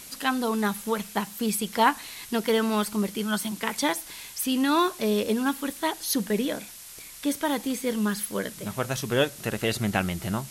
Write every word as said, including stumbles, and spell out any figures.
buscando una fuerza física, no queremos convertirnos en cachas, sino eh, en una fuerza superior. ¿Qué es para ti ser más fuerte? Una fuerza superior te refieres mentalmente, ¿no?